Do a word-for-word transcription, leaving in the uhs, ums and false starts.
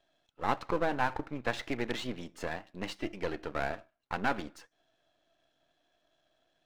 Látkové nákupní tašky vydrží více než ty igelitové a navíc